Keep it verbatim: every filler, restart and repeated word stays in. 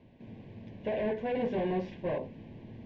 The airport is almost full.